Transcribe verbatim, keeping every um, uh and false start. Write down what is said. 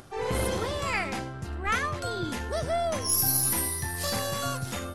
Square! Brownie! Woohoo!